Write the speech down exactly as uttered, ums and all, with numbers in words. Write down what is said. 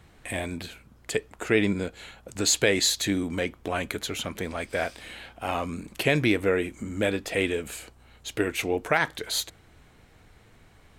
and t- creating the the space to make blankets or something like that um, can be a very meditative spiritual practice.